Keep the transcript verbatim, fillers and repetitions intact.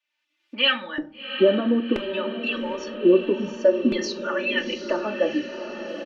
Néanmoins, Yamamoto ignore Hirose et autorise sa fille à se marier avec Tarakabe.